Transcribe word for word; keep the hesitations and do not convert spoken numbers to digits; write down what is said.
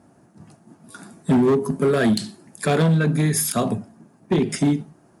ਲੋਕ ਭਲਾਈ ਕਰਨ ਲੱਗੇ ਸਭ ਭੇਖੀ